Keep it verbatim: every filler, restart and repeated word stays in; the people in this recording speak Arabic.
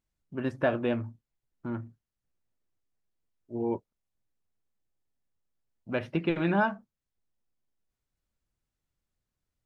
بنستخدمها. مم. وبشتكي منها.